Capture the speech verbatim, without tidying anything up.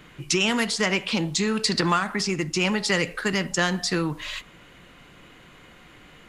damage that it can do to democracy, the damage that it could have done to